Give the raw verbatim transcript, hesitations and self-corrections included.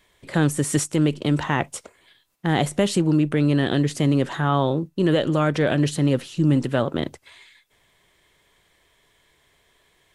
it comes to systemic impact, uh, especially when we bring in an understanding of how, you know, that larger understanding of human development.